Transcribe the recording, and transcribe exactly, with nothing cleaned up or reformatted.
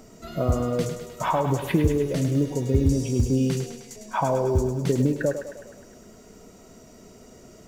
uh, how the feel and look of the image will be, how the makeup